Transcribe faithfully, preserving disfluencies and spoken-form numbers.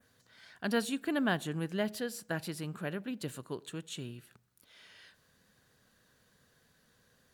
And as you can imagine, with letters, that is incredibly difficult to achieve.